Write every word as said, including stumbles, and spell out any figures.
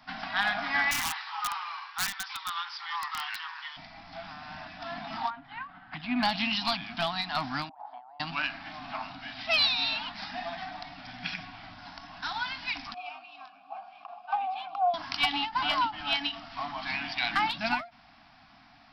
Ano nangyari? Ay, basta makang-switch pa siya. You want to? Could you imagine just like filling a room with helium? Wait, thanks! I want to hear Danny. Oh, Danny, Danny, Danny. Danny's got it.